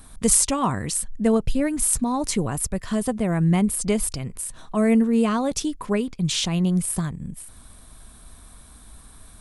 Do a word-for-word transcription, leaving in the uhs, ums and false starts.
The stars, though appearing small to us because of their immense distance, are in reality great and shining suns.